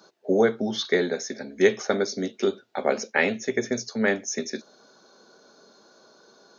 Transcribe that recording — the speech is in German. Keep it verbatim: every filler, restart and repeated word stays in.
Hohe Bußgelder sind ein wirksames Mittel, aber als einziges Instrument sind sie